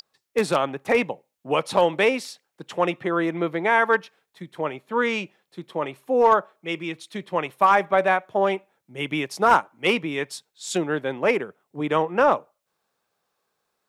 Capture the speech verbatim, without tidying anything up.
is on the table. What's home base? The twenty period moving average, two twenty-three, two twenty-four. Maybe it's two twenty-five by that point. Maybe it's not. Maybe it's sooner than later. We don't know.